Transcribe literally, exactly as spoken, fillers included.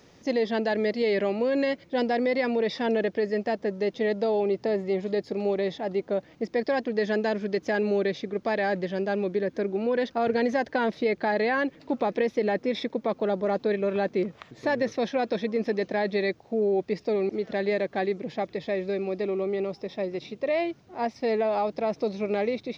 Jandarmeriei Române, Jandarmeria Mureșeană reprezentată de cele două unități din județul Mureș, adică Inspectoratul de Jandarm Județean Mureș și Gruparea A de Jandarm Mobilă Târgu Mureș, a organizat ca în fiecare an Cupa Presei la tir și Cupa Colaboratorilor la tir. S-a desfășurat o ședință de tragere cu pistolul mitralieră calibru șapte șaizeci și doi modelul o mie nouă sute șaizeci și trei, astfel au tras toți jurnaliștii